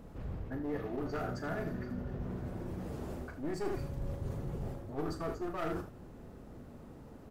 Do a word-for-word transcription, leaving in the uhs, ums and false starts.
And yet, always out of tank. Music. All the smokes to the road.